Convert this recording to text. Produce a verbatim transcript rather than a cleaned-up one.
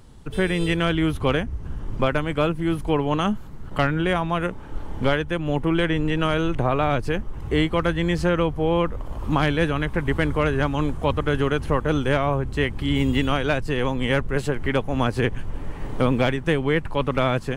গালফের engine oil use করে, but আমি Gulf use করব না। কারেন্টলি আমার গাড়িতে মোটুলের ইঞ্জিন অয়েল ঢালা আছে। এই কটা জিনিসের ওপর মাইলেজ অনেকটা ডিপেন্ড করে, যেমন কতটা জোরে থ্রটেল দেওয়া হচ্ছে, কি ইঞ্জিন অয়েল আছে এবং এয়ার প্রেশার কীরকম আছে এবং গাড়িতে ওয়েট কতটা আছে।